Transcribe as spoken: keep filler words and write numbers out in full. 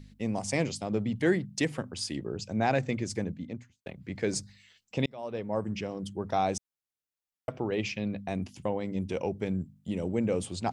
in Los Angeles now, there'll be very different receivers. And that I think is going to be interesting because Kenny Golladay, Marvin Jones were guys separation and throwing into open, you know, windows was not